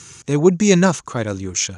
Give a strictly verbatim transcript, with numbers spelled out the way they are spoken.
"There would be enough," cried Alyosha.